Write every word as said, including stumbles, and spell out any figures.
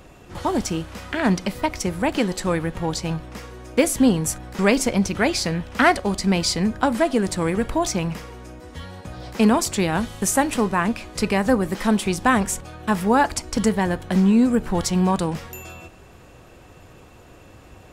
quality, and effective regulatory reporting. This means greater integration and automation of regulatory reporting. In Austria, the central bank, together with the country's banks, have worked to develop a new reporting model.